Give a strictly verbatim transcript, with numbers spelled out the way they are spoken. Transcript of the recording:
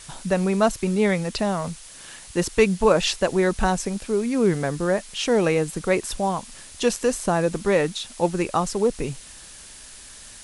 Then we must be nearing the town. This big bush that we are passing through, you remember it, surely, as the great swamp, just this side of the bridge, over the Ossawippi.